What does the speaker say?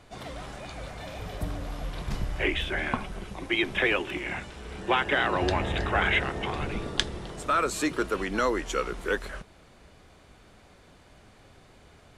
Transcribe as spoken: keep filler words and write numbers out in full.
Hey, Sam. I'm being tailed here. Black Arrow wants to crash our party. It's not a secret that we know each other, Vic.